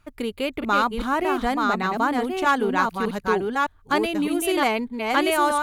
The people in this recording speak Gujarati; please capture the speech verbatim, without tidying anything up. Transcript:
ક્રિકેટમાં ભારે રન બનાવવાનું ચાલુ રાખ્યું હતું અને ન્યૂઝીલેન્ડ અને